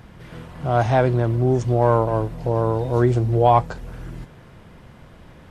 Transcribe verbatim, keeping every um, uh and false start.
uh, having them move more or, or, or even walk